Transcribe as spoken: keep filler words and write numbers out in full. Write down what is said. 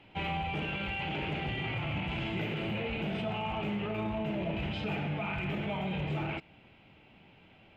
Slapped by the bones.